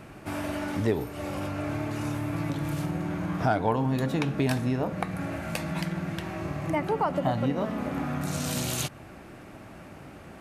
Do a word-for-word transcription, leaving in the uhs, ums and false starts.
দেব। হ্যাঁ গরম হয়ে গেছে, একটু পেঁয়াজ দিয়ে দাও। দেখো কত, হ্যাঁ দিয়ে দাও।